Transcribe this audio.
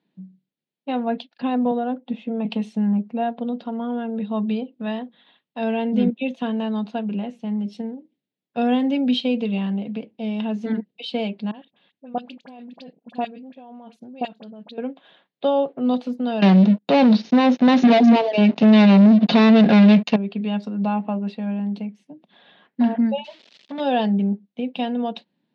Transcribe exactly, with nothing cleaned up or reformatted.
Ya, vakit kaybı olarak düşünme kesinlikle. Bunu tamamen bir hobi ve Hı. öğrendiğin bir tane nota bile senin için öğrendiğin bir şeydir yani. Bir, eee, Hı. hazinene bir şey ekler ve vakit kaybı kaybetmiş olmazsın. Bir haftada atıyorum do notasını öğrendin. Do nasıl nasıl yazman gerektiğini öğrendin. Bu tamamen örnek tabii ki. Bir haftada daha fazla şey öğreneceksin. Hı Eee, hı. ve bunu öğrendim deyip kendini moti